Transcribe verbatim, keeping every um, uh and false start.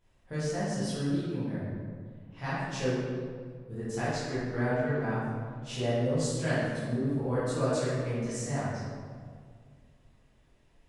Her senses were leaving her. Half choked, with a tight grip round her mouth, she had no strength to move or to utter the faintest sound.